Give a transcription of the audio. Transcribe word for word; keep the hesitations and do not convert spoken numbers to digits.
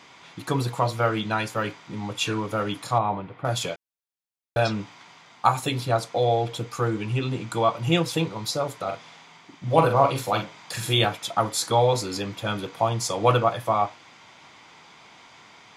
he comes across very nice, very mature, very calm under pressure. Um, I think he has all to prove, and he'll need to go out and he'll think to himself that, what about if like Kvyat outscores us in terms of points, or what about if our